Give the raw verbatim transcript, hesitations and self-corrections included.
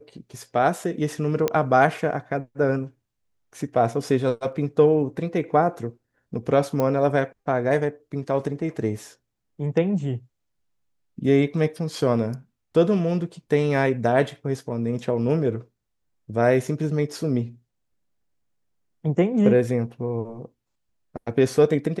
que, que se passa e esse número abaixa a cada ano que se passa. Ou seja, ela pintou o trinta e quatro, no próximo ano ela vai apagar e vai pintar o trinta e três. Entendi. E aí, como é que funciona? Todo mundo que tem a idade correspondente ao número vai simplesmente sumir. Por Entendi. exemplo, a pessoa tem trinta